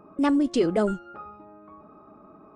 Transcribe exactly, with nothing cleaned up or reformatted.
năm mươi triệu đồng.